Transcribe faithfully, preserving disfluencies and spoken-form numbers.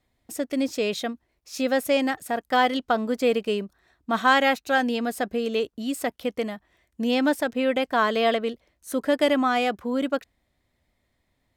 മാസത്തിന് ശേഷം ശിവസേന സർക്കാരിൽ പങ്കുചേരുകയും മഹാരാഷ്ട്ര നിയമസഭയിലെ ഈ സഖ്യത്തിന് നിയമസഭയുടെ കാലയളവിൽ സുഖകരമായ ഭൂരിപക്ഷം നേടാൻ കഴിഞ്ഞു.